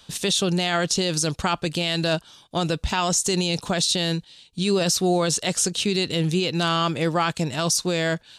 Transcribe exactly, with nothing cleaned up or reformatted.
official narratives and propaganda on the Palestinian question, U S wars executed in Vietnam, Iraq, and elsewhere